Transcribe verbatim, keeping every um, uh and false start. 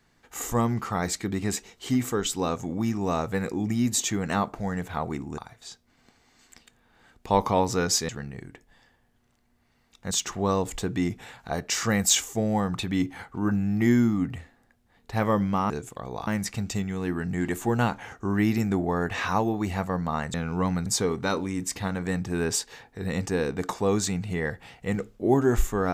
from Christ because he first loved, we love, and it leads to an outpouring of how we live. Paul calls us renewed. That's twelve, to be uh, transformed, to be renewed, to have our minds, our minds continually renewed. If we're not reading the Word, how will we have our minds? In Romans, so that leads kind of into this, into the closing here. In order for us